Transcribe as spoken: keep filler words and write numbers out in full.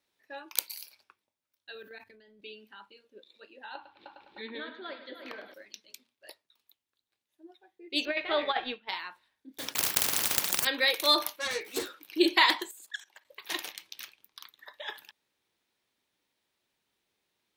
I would recommend being happy with what you have. Mm-hmm. Not to like just give up or anything, but some of our food be grateful what you have. I'm grateful for U P S.